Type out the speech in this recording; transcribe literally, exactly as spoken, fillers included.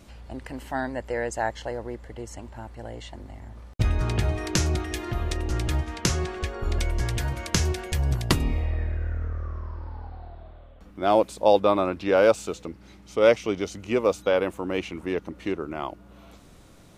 and confirm that there is actually a reproducing population there. Now it's all done on a G I S system, so they actually just give us that information via computer now.